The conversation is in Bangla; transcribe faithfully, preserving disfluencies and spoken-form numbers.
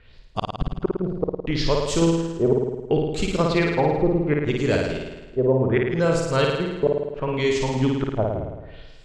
স্বচ্ছ এবং অক্ষি কাঁচের অংশটিকে ঢেকে রাখে এবং রেটিনার স্নায়বিক সঙ্গে সংযুক্ত থাকে।